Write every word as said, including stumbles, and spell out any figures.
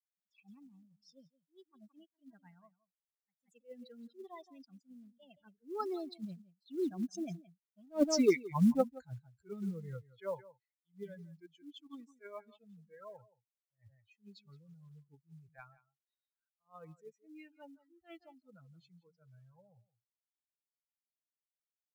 장난나요 역시 힘이사는 생일인가 봐요. 지금 좀 힘들어하시는 정치님께 막 응원을 주는 기운 넘치는 에너지 완벽한 그런 노래였죠. 이미라님도 춤추고 있어요 하셨는데요. 네, 춤이 절로 나오는 곡입니다. 아, 이제 생일 한 한 달 정도 남으신 거잖아요.